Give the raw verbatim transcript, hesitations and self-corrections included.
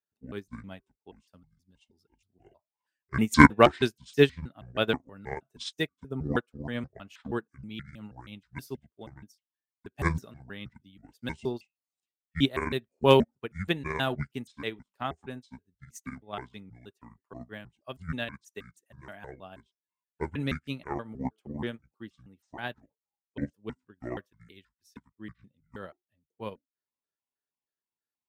boys might deploy some of these missiles as well. And he said Russia's decision on whether or not to stick to the moratorium on short and medium-range missile deployments depends on the range of the U S missiles. He added, quote, but even now we can say with confidence that the destabilizing military programs of the United States and their allies have been making our moratorium increasingly fragile, both with regard to the Asia-Pacific region and Europe, end quote.